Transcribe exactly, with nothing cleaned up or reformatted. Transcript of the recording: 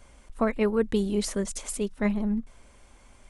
for it would be useless to seek for him.